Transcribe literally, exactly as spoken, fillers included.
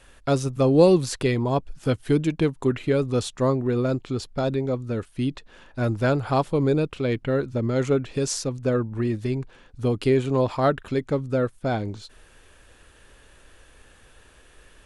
As the wolves came up, the fugitive could hear the strong, relentless padding of their feet, and then half a minute later the measured hiss of their breathing, the occasional hard click of their fangs.